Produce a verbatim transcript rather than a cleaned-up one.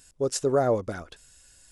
What's the row about?